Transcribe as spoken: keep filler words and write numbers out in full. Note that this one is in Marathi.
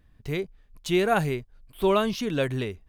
येथे चेरा हे चोळांशी लढले.